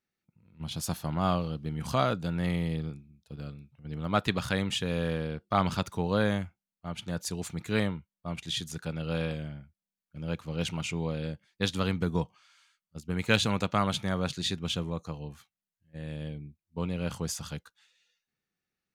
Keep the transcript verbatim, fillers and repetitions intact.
מה שאסף אמר במיוחד, אני, אתה יודע, למדתי בחיים שפעם אחת קורה, פעם שנייה צירוף מקרים, פעם שלישית זה כנראה, כנראה כבר יש משהו, יש דברים בגו. אז במקרה שלנו את הפעם השנייה והשלישית בשבוע הקרוב. בואו נראה איך הוא ישחק.